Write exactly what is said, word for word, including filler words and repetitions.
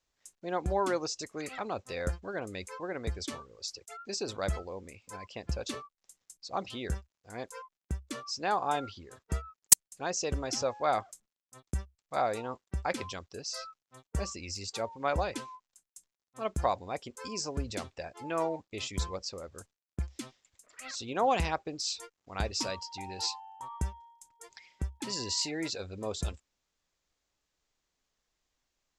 You know, more realistically, I'm not there. We're gonna make we're gonna make this more realistic. This is right below me, and I can't touch it. So I'm here, all right? So now I'm here. And I say to myself, wow, wow, you know, I could jump this. That's the easiest jump of my life. Not a problem. I can easily jump that. No issues whatsoever. So you know what happens when I decide to do this? This is a series of the most un